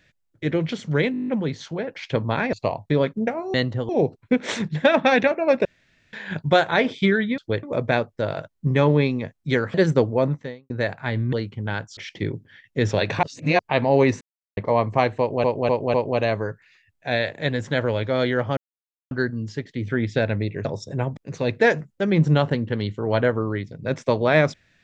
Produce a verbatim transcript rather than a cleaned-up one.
it'll just randomly switch to my install. Be like, no, until no, I don't know what that. But I hear you about the knowing your head is the one thing that I really cannot switch to. Is like, I'm always like, oh, I'm five foot, what, what, what, whatever, uh, and it's never like, oh, you're one hundred sixty-three centimeters, and I'll, it's like that. That means nothing to me for whatever reason. That's the last